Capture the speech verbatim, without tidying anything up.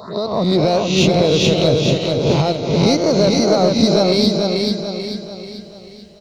amivel sikeresek lesznek. Tehát kétezer-tizennégy